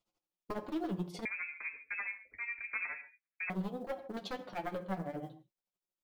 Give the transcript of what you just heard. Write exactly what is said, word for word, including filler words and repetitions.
La prima edizione della lingue mi cercava le parole.